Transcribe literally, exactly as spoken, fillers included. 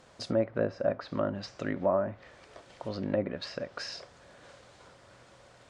Let's make this x minus three y equals negative six.